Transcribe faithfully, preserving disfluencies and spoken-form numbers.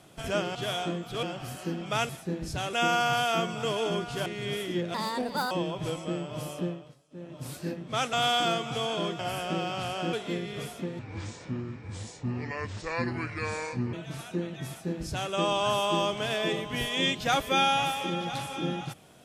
من سلام نوشی ارباب من منم نوشی بلندتر بگم سلام ای بی کفر